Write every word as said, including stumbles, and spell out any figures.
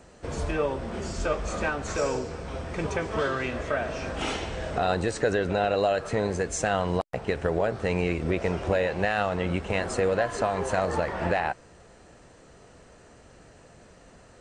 Still so, sounds so contemporary and fresh. Uh, just because there's not a lot of tunes that sound like it, for one thing, you, we can play it now and you can't say, well, that song sounds like that.